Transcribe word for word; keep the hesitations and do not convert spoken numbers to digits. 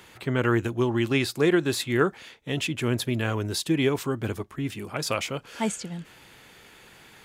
documentary that will release later this year. And she joins me now in the studio for a bit of a preview. Hi, Sasha. Hi, Stephen.